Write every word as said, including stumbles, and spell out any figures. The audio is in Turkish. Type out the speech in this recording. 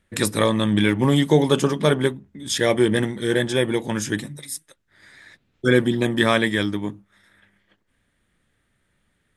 Herkes tarafından bilir. Bunu ilkokulda çocuklar bile şey yapıyor. Benim öğrenciler bile konuşuyor kendi arasında. Böyle bilinen bir hale geldi bu.